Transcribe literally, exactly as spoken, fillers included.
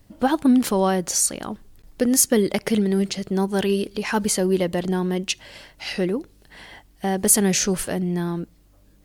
بعض من فوائد الصيام. بالنسبة للأكل من وجهة نظري اللي حاب يسوي له برنامج حلو، بس أنا أشوف أن